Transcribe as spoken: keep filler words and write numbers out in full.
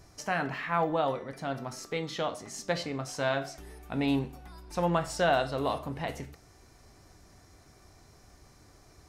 understand how well it returns my spin shots, especially my serves. I mean, some of my serves, a lot of competitive